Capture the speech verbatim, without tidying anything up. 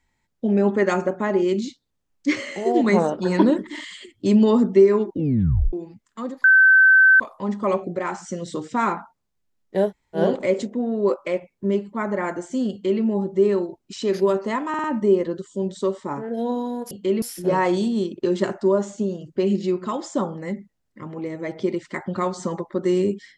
comeu um pedaço da parede, uma Porra. esquina, e mordeu onde, onde coloca o braço assim no sofá. Um- Aham. é tipo, é meio que quadrado assim. Ele mordeu, chegou até a madeira do fundo do sofá. Ele, e Nossa. aí eu já tô assim, perdi o calção, né? A mulher vai querer ficar com calção pra poder